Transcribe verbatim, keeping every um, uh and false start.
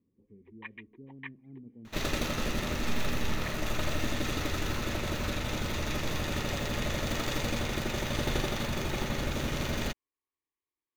di adesione hanno